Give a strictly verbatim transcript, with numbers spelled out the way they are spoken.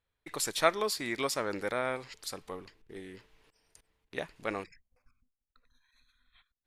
y cosecharlos y irlos a vender a, pues, al pueblo. Y ya, bueno,